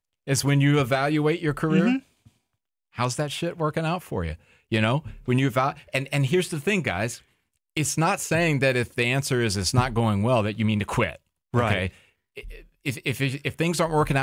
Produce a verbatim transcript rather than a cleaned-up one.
is when you evaluate your career. Mm-hmm. How's that shit working out for you? You know, when you evaluate, and, and here's the thing, guys, it's not saying that if the answer is it's not going well, that you mean to quit. Right. Okay? If, if, if things aren't working out